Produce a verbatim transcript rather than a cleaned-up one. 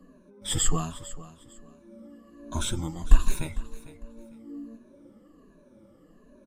Ce soir, en ce moment parfait,